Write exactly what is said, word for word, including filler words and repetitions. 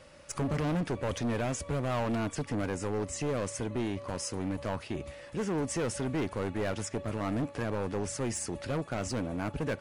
U parlamentu počinje rasprava o nacrtima rezolucije o Srbiji i Kosovu i Metohiji. Rezolucija o Srbiji koju bi Evropski parlament trebao da usvoji sutra ukazuje na napredak